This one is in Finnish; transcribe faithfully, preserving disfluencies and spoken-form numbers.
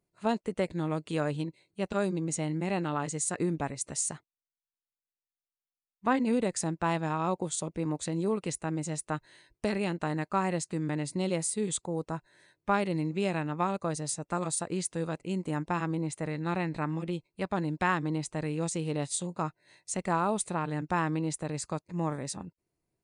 kvanttiteknologioihin ja toimimiseen merenalaisessa ympäristössä. Vain yhdeksän päivää AUKUS-sopimuksen julkistamisesta perjantaina kahdeskymmenesneljäs syyskuuta Bidenin vieraana Valkoisessa talossa istuivat Intian pääministeri Narendra Modi, Japanin pääministeri Yoshihide Suga sekä Australian pääministeri Scott Morrison.